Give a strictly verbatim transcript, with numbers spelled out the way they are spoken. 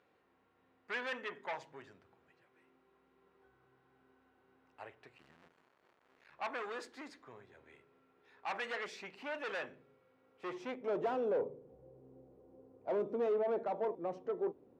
Preventive cost পর্যন্ত কমে যাবে। আরেকটা কি জানেন, আপনার ওয়েস্টেজ কমে যাবে। আপনি যাকে শিখিয়ে দিলেন সে শিখলো, জানলো, এবং তুমি এইভাবে কাপড় নষ্ট